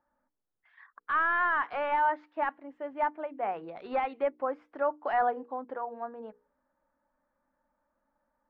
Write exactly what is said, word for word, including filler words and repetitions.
Ah, é, eu acho que é a Princesa e a Plebeia. E aí depois trocou, ela encontrou uma menina.